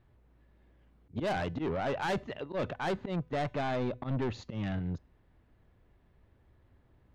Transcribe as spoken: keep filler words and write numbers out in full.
Yeah, I do. I, I th- look, I think that guy understands